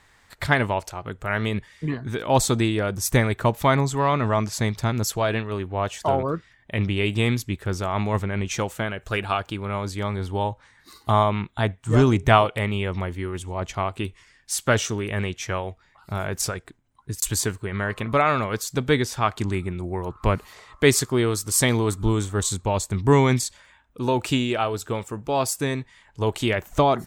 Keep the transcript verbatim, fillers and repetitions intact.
kind of off topic, but I mean, yeah. the, also the uh, the Stanley Cup Finals were on around the same time. That's why I didn't really watch the oh, N B A games, because uh, I'm more of an N H L fan. I played hockey when I was young as well. Um, I yeah. really doubt any of my viewers watch hockey, especially N H L. Uh, it's like it's specifically American, but I don't know. It's the biggest hockey league in the world. But basically, it was the Saint Louis Blues versus Boston Bruins. Low key, I was going for Boston. Low key, I thought